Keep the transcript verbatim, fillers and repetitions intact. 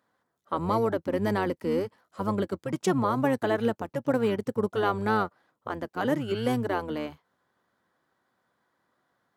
அம்மாவோட பிறந்த நாளுக்கு அவங்களுக்கு பிடிச்ச மாம்பழ கலர்ல பட்டுப்புடவை எடுத்து கொடுக்கலாம்னா அந்த கலர் இல்லங்கறாங்களே.